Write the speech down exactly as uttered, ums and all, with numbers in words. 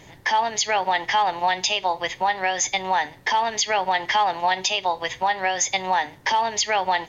columns row one column one table with one rows and one columns row one column one table with one rows and one columns row one